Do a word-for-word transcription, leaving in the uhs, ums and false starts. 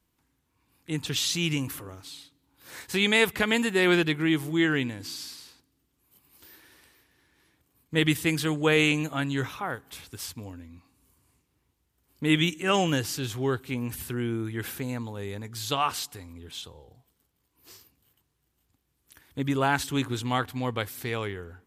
interceding for us. So you may have come in today with a degree of weariness. Maybe things are weighing on your heart this morning. Maybe illness is working through your family and exhausting your soul. Maybe last week was marked more by failure